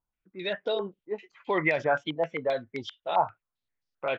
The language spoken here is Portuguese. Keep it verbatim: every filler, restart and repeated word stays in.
Se tiver tão, se a gente for viajar assim nessa idade que a gente tá, pra